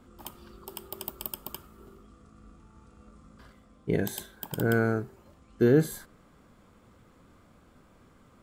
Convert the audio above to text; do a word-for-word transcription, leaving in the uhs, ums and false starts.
Yes, uh, this